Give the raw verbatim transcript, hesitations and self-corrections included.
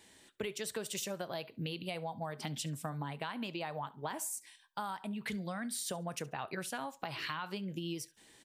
But it just goes to show that like, maybe I want more attention from my guy. Maybe I want less. Uh, and you can learn so much about yourself by having these